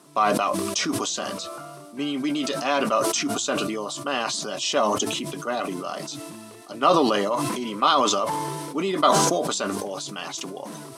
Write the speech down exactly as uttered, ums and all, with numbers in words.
by about two percent. Meaning we need to add about two percent of the Earth's mass to that shell to keep the gravity right. Another layer, eighty miles up, we need about four percent of Earth's mass to work.